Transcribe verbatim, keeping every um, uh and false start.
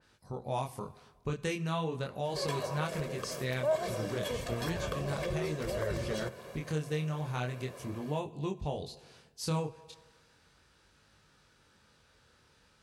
her offer. But they know that also it's not going to get stabbed to the rich. The rich do not pay their fair share because they know how to get through the lo- loopholes. So